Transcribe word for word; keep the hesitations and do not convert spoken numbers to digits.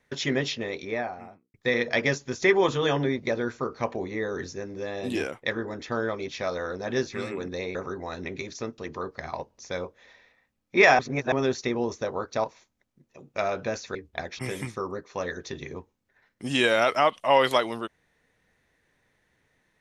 that you mention it, yeah. They, I guess the stable was really only together for a couple years, and then yeah. everyone turned on each other, and that is really mm-hmm. when they, everyone, and Gabe simply broke out. So, yeah, I think that's one of those stables that worked out uh, best for actually for Ric Flair to do. Yeah, I, I always like when Ric